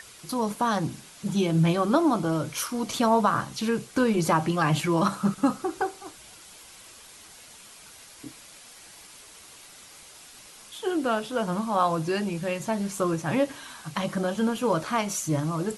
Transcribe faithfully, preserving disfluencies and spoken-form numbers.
做饭也没有那么的出挑吧，就是对于嘉宾来说。是的，是的，很好啊，我觉得你可以下去搜一下，因为，哎，可能真的是我太闲了，我就